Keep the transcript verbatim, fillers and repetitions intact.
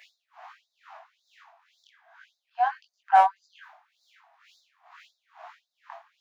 Яндекс.Браузер.